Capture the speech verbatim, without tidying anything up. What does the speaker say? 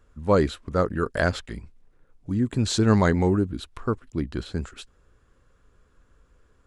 advice without your asking, will you consider my motive is perfectly disinterested?